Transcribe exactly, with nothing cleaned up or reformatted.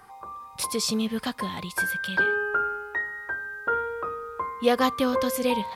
慎み深くあり続ける。やがて訪れる